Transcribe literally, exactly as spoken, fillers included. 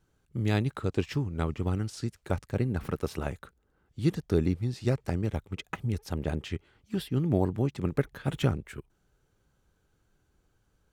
میانہ خٲطرٕ چھ نوجوانن سۭتۍ کتھ کرٕنۍ نفرتس لایق یم نہٕ تعلیم ہنٛز یا تمہ رقمٕچ اہمیت سمجان چھ یس یہنٛد مول موج تمن پیٹھ خرچان چھ۔